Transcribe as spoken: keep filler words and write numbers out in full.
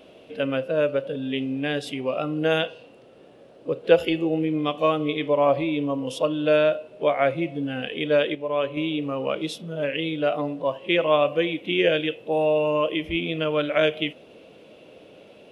مثابة للناس وأمنا واتخذوا من مقام إبراهيم مصلى وعهدنا إلى إبراهيم وإسماعيل أن طهرا بيتي للطائفين والعاكفين